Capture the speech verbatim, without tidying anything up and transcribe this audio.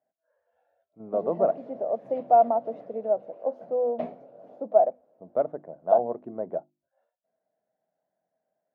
No dobré. Hezky si to odsejpá, má to štyri dvadsaťosem, super. No perfektné, na uhorky mega.